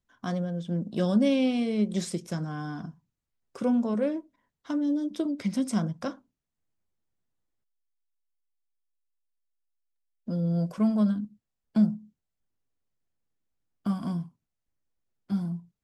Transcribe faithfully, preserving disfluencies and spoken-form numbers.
아니면 좀 연애 뉴스 있잖아. 그런 거를 하면은 좀 괜찮지 않을까? 어, 그런 거는, 응, 어, 어, 어.